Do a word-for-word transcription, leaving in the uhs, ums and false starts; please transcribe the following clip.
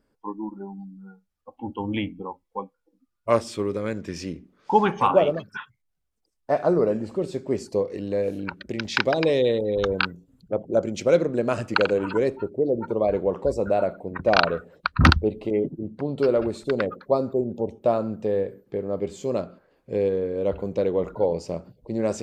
produrre un, appunto un libro? Assolutamente sì. Come fai? Guarda, ma... eh, allora, il discorso è questo, il, il principale, la, la principale problematica, tra virgolette, è quella di trovare qualcosa da raccontare, perché il punto della questione è quanto è importante per una persona eh, raccontare qualcosa, quindi una